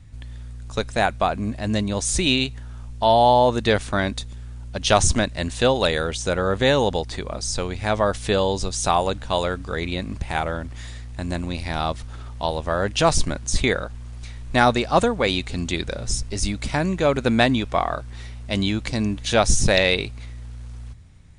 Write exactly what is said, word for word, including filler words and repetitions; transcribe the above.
Click that button, and then you'll see all the different adjustment and fill layers that are available to us. So we have our fills of solid color, gradient, and pattern, and then we have all of our adjustments here. Now the other way you can do this is you can go to the menu bar and you can just say